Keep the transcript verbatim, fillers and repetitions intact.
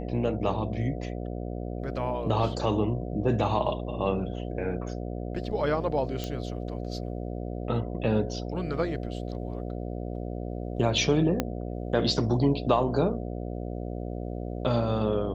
daha büyük ve daha ağır. Daha kalın ve daha ağır. Evet. Peki bu ayağına bağlıyorsun ya sörf tahtasını. Evet. Onu neden yapıyorsun tam olarak? Ya şöyle, ya işte bugünkü dalga ee,